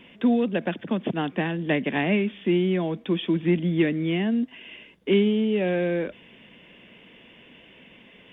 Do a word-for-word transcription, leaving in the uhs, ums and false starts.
tour de la partie continentale de la Grèce et on touche aux îles Ioniennes et euh,